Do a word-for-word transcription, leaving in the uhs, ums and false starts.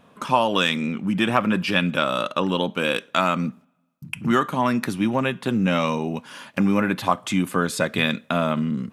calling, we did have an agenda a little bit. Um, we were calling because we wanted to know, and we wanted to talk to you for a second, um,